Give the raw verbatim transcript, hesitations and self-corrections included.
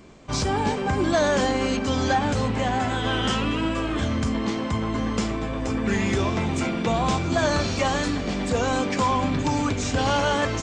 ฉันเลยก็แล้วกันประโยคที่บอกเลิกกันเธอคงพูดชัด